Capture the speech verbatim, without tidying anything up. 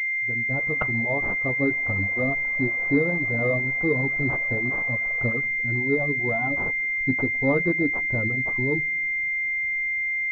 The method the moss-covered tundra is here and there a little open space of turf and real grass which afforded its tenants room